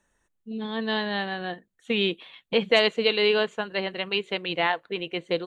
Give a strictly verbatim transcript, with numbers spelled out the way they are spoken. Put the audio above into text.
No, no, no, no, no. Sí, este, a veces yo le digo eso a Andrés y Andrés me dice, mira, tiene que ser